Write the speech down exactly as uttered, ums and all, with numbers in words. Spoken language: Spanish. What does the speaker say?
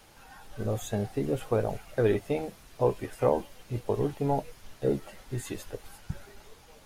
Los sencillos fueron "Everything", "All Big Throat" y por último "Eight Sisters".